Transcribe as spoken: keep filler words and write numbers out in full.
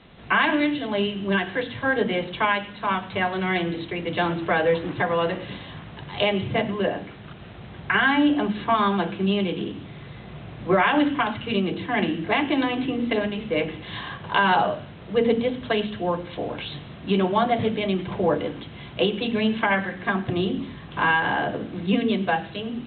I originally, when I first heard of this, tried to talk to Eleanor Industry, the Jones Brothers, and several others, and said, look, I am from a community where I was prosecuting attorney back in nineteen seventy-six uh, with a displaced workforce, you know, one that had been imported. A P Green Fiber Company, uh, union busting,